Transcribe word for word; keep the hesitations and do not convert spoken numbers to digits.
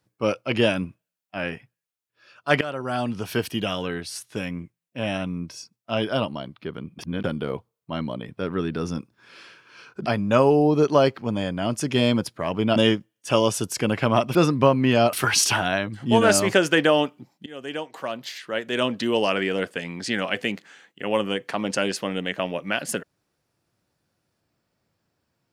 But again, I I got around the fifty dollars thing, and I I don't mind giving Nintendo my money. That really doesn't I know that, like, when they announce a game, it's probably not they tell us it's gonna come out. That doesn't bum me out first time. You well, know? That's because they don't, you know, they don't crunch, right? They don't do a lot of the other things. You know, I think, you know, one of the comments I just wanted to make on what Matt said